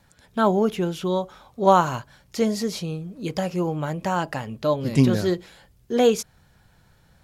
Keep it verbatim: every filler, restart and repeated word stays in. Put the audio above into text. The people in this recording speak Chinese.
那我会觉得说，哇，这件事情也带给我蛮大的感动诶，就是类似